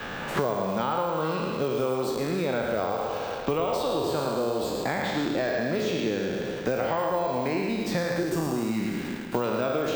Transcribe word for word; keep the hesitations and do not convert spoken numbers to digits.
from not only of those in the N F L, but also with some of those actually at Michigan that Harbaugh may be tempted to leave for another